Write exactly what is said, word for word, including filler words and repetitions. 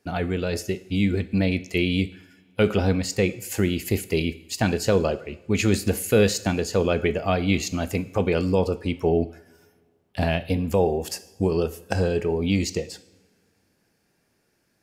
and I realized that you had made the Oklahoma State three fifty standard cell library, which was the first standard cell library that I used. And I think probably a lot of people uh, involved will have heard or used it.